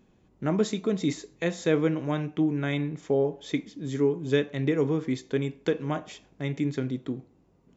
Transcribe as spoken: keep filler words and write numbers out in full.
Number sequence IS S seven one two nine four six Zero Z and Date of birth IS twenty Third March nineteen seventy two